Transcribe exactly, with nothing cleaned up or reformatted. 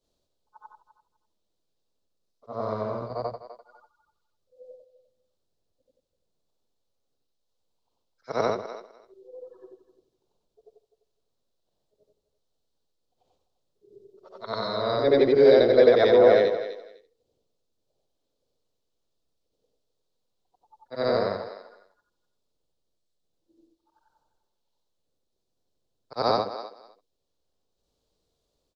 อ๋อครับอ่าไม่มีเพื่อนก็เลยไปเรียนด้วยอ่าอ่า